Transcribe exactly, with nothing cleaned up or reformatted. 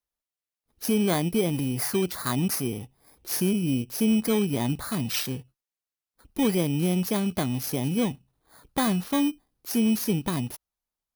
金銮殿李苏残子，其与荆州原叛事，不忍拈江等闲用，半封京信半